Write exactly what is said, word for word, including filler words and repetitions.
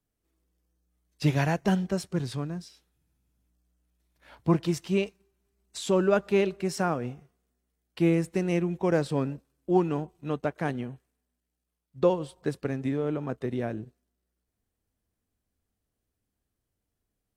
¿Llegará a tantas personas? Porque es que solo aquel que sabe que es tener un corazón, uno, no tacaño, dos, desprendido de lo material,